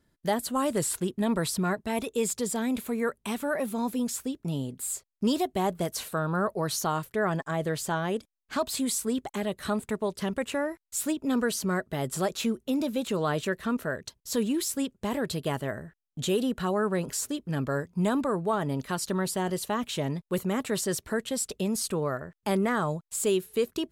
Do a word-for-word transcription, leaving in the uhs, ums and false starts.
That's why the Sleep Number Smart Bed is designed for your ever-evolving sleep needs. Need a bed that's firmer or softer on either side? Helps you sleep at a comfortable temperature? Sleep Number Smart Beds let you individualize your comfort, so you sleep better together. J D Power ranks Sleep Number number one in customer satisfaction with mattresses purchased in-store. And now, save fifty